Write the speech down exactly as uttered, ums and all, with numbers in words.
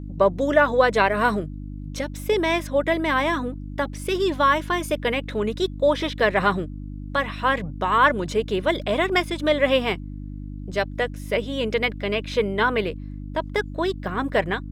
बबूला हुआ जा रहा हूँ। जब से मैं इस होटल में आया हूँ तब से ही वाई फाई से कनेक्ट होने की कोशिश कर रहा हूँ, पर हर बार मुझे केवल एरर मैसेज मिल रहे हैं। जब तक सही इंटरनेट कनेक्शन न मिले तब तक कोई काम करना